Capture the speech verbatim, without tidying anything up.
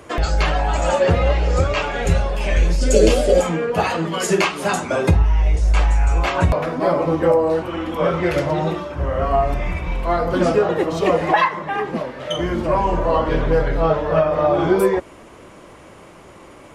Alright, let's get it.